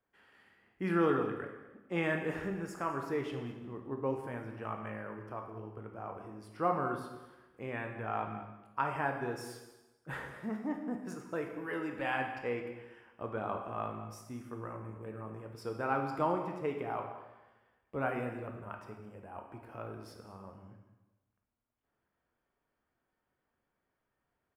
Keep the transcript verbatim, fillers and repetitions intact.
he's really, really great. And in this conversation, we, we're both fans of John Mayer. We talk a little bit about his drummers, and um, I had this, this like really bad take about um, Steve Ferrone later on in the episode that I was going to take out, but I ended up not taking it out because um,